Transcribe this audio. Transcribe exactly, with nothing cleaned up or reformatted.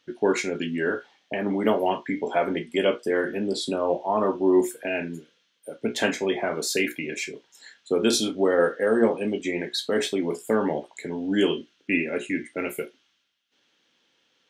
the portion of the year. And we don't want people having to get up there in the snow on a roof and potentially have a safety issue. So this is where aerial imaging, especially with thermal, can really be a huge benefit.